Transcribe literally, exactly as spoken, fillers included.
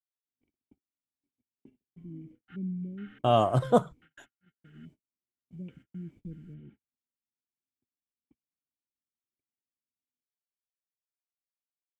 The most uh that you could write.